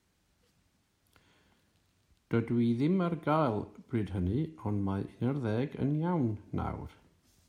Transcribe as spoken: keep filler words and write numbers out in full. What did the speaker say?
Dydw i ddim ar gael bryd hynny, ond mae un ar ddeg yn iawn nawr.